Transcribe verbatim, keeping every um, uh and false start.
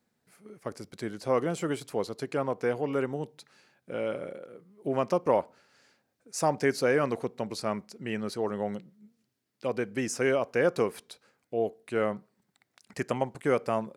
faktiskt betydligt högre än tjugohundratjugotvå. Så jag tycker ändå att det håller emot eh, oväntat bra. Samtidigt så är ju ändå sjutton procent minus i orderingång. Ja, det visar ju att det är tufft. Och eh, tittar man på Q ett